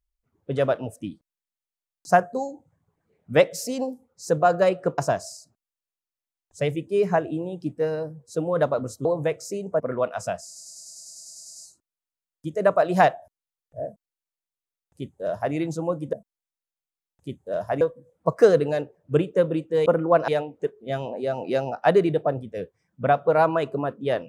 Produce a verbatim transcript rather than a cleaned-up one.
pejabat mufti. Satu, vaksin sebagai keasas. Saya fikir hal ini kita semua dapat bersetuju, vaksin pada keperluan asas. Kita dapat lihat, kita hadirin semua kita kita hadir peka dengan berita-berita keperluan yang yang yang yang ada di depan kita. Berapa ramai kematian,